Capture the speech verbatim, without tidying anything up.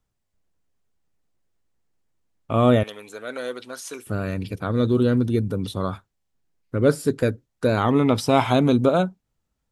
اه يعني من زمان وهي بتمثل، فيعني كانت عامله دور جامد جدا بصراحه. فبس كانت عامله نفسها حامل بقى،